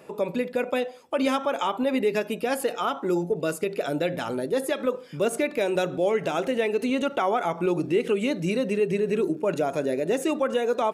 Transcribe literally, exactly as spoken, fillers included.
Complete कर पाए। और यहाँ पर आपने भी देखा कि कैसे आप लोगों को बास्केट के अंदर डालना है। जैसे आप लोग बास्केट के अंदर बॉल डालते जाएंगे तो ये जो टावर आप लोग देख रहे हो ये धीरे धीरे धीरे धीरे ऊपर जाता जाएगा। जैसे ऊपर जाएगा तो आप